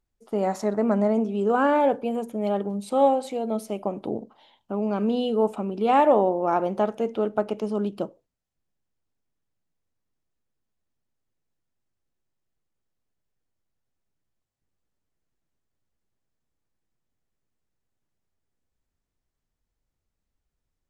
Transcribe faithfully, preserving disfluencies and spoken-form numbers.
este, hacer de manera individual o piensas tener algún socio, no sé, con tu algún amigo, familiar o aventarte tú el paquete solito?